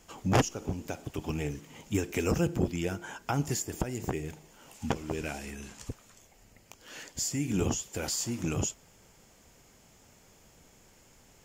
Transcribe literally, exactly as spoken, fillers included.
busca contacto con él, y el que lo repudia antes de fallecer volverá a él. Siglos tras siglos